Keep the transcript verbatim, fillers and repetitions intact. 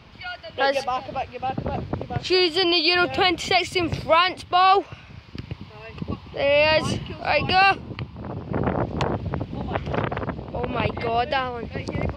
Right, get back, get back, get back, get back, get back. Choosing the Euro twenty sixteen France ball. There he is. Right, go. Oh my god, Alan.